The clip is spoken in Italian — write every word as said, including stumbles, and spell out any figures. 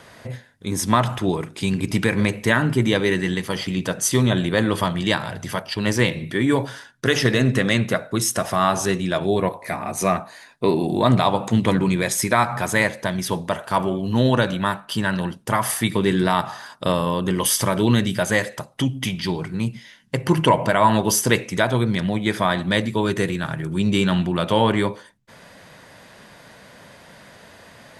In smart working ti permette anche di avere delle facilitazioni a livello familiare. Ti faccio un esempio. Io precedentemente a questa fase di lavoro a casa, oh, andavo appunto all'università a Caserta, mi sobbarcavo un'ora di macchina nel traffico della, eh, dello stradone di Caserta tutti i giorni. E purtroppo eravamo costretti, dato che mia moglie fa il medico veterinario, quindi è in ambulatorio